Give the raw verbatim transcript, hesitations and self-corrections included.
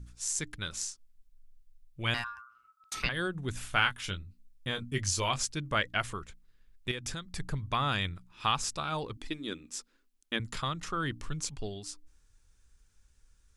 sickness. When tired with faction and exhausted by effort, they attempt to combine hostile opinions and contrary principles